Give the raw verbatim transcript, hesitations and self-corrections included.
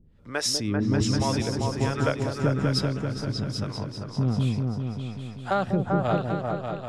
ميسي ميسي الماضي لا لا لا آخر